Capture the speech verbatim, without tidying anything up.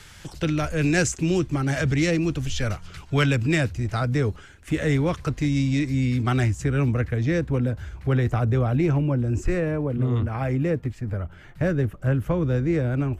وقت الناس تموت معناها ابرياء يموتوا في الشارع ولا بنات يتعداوا في اي وقت معناها يصير لهم بركاجات ولا ولا يتعداوا عليهم ولا نساء ولا, ولا عائلات اكسترا. هذه الفوضى هذه انا